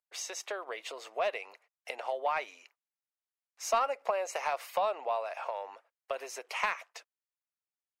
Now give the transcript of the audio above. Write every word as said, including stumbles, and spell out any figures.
sister Rachel's wedding in Hawaii. Sonic plans to have fun while at home, but is attacked